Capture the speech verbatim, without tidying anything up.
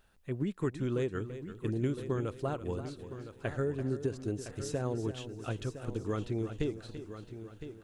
A week or two later, in the New Smyrna flatwoods, I heard in the distance a sound which I took for the grunting of pigs.